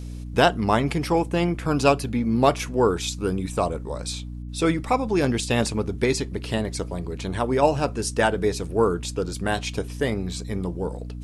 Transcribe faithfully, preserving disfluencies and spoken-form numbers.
That mind control thing turns out to be much worse than you thought it was. So you probably understand some of the basic mechanics of language and how we all have this database of words that is matched to things in the world.